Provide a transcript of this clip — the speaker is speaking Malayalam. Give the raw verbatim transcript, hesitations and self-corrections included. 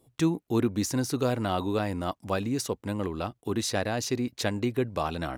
ടു ഒരു ബിസിനസുകാരനാകുക എന്ന വലിയ സ്വപ്നങ്ങളുള്ള ഒരു ശരാശരി ചണ്ഡീഗഢ് ബാലനാണ്.